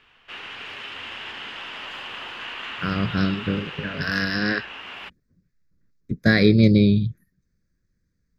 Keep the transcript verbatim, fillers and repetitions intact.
Alhamdulillah. Kita ini nih